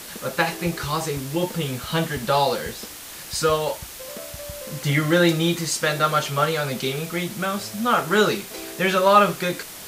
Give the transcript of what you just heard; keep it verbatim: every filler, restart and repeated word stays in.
but that thing costs a whooping one hundred dollars. So, do you really need to spend that much money on a gaming grade mouse? Not really. There's a lot of good